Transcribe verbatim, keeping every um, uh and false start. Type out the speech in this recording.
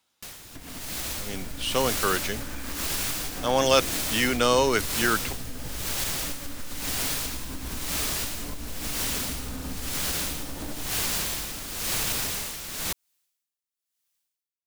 I mean, so encouraging. I want to let you know if you're